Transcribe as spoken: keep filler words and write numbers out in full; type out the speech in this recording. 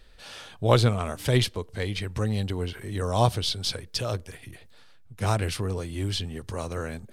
wasn't on our Facebook page, he'd bring you into his, your office and say, Tug, the, God is really using you, brother. And